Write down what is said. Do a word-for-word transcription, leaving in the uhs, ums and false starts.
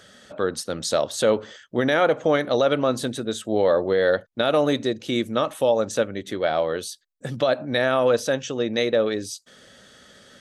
Shepherds themselves. So we're now at a point eleven months into this war where not only did Kyiv not fall in seventy-two hours, but now essentially NATO is